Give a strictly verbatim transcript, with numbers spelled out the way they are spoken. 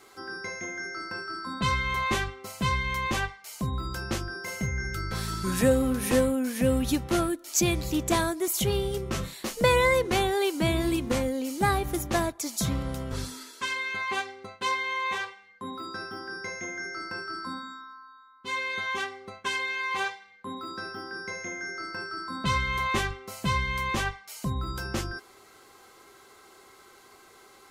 Row, row, row your boat gently down the stream. Merrily, merrily, merrily, merrily, life is but a dream.